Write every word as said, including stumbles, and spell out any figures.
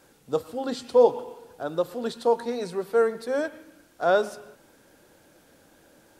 The foolish talk. And the foolish talk here is referring to as